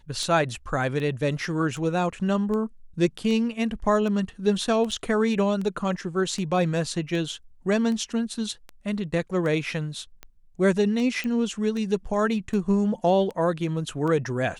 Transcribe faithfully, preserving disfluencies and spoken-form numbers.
Besides private adventurers without number, the king and Parliament themselves carried on the controversy by messages, remonstrances, and declarations, where the nation was really the party to whom all arguments were addressed.